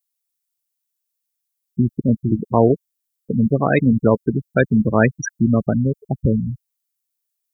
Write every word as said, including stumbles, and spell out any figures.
Dies ist natürlich auch von unserer eigenen Glaubwürdigkeit im Bereich des Klimawandels abhängig.